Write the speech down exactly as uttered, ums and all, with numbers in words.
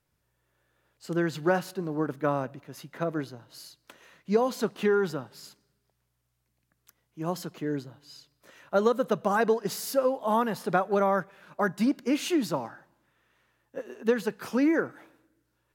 So there's rest in the Word of God because He covers us. He also cures us. He also cures us. I love that the Bible is so honest about what our, our deep issues are. There's a clear